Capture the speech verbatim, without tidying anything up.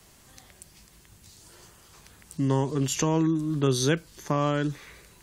Now install the zip file